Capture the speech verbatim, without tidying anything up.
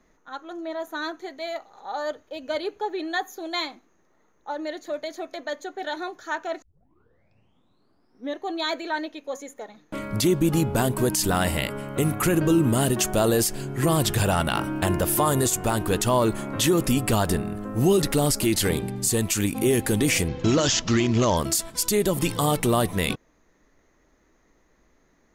आप लोग मेरा साथ दे और एक गरीब का विन्नत सुने और मेरे छोटे छोटे बच्चों पे रहम खा कर मेरे को न्याय दिलाने की कोशिश करें। J B D Banquets लाए हैं Incredible Marriage Palace Rajgharana and the finest banquet hall Jyoti Garden, world class catering, centrally air conditioned, lush green lawns, state of the art lighting.